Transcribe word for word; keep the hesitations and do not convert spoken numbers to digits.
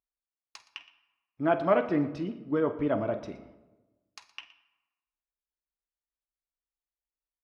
Ng'at marateng' ti gweyo opira marateng'.